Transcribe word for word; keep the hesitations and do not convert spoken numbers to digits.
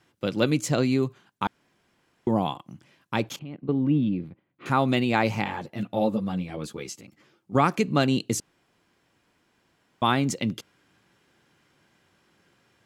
But let me tell you, I'm wrong. I can't believe how many I had and all the money I was wasting. Rocket Money is finds and